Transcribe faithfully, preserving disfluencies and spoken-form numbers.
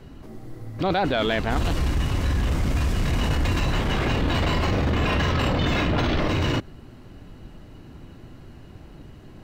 Not that deadly, apparently.